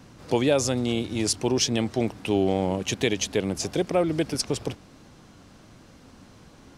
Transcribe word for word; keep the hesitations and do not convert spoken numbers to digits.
Пов'язані із порушенням пункту чотири чотирнадцять три правил любительського спорту.